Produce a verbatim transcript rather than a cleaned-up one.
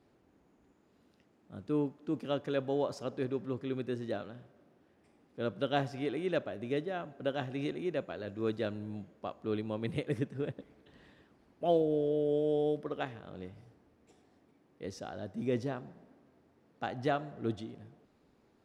Ha, tu tu kira kalian bawa seratus dua puluh kilometer sejam lah. Kalau pederas sikit lagi dapat tiga jam, pederas sikit lagi dapatlah dua jam empat puluh lima minit lah gitu kan. Oh, pederas ha, boleh. Biasalah tiga jam, empat jam logik lah.